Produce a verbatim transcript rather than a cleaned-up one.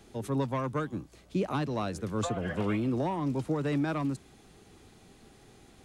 For LeVar Burton. He idolized the versatile Vereen long before they met on the